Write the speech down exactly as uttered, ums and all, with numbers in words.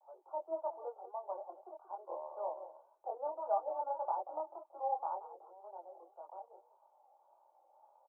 타지에서 무료 전망관에 삼십일에 간 것이죠. 백령도 여행하면서 마지막 코스로 많이 방문하는 곳이라고 합니다.